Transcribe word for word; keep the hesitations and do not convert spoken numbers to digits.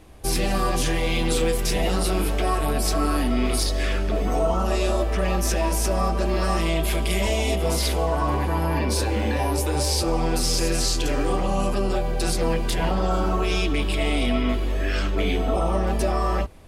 Fill dreams with tales of better times. The royal princess of the night forgave us for our crimes, and as the solar sister overlooked us nocturnal we became. We wore a dark